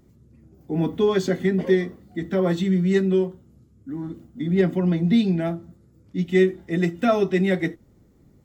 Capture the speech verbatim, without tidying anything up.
como toda esa gente que estaba allí viviendo, vivía en forma indigna y que el Estado tenía que